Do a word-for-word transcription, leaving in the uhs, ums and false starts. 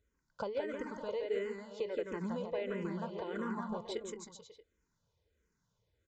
கல்யாணத்துக்கு பிறகு என்னோட தனிமை பயணம் எல்லாம் காணாம போச்சு.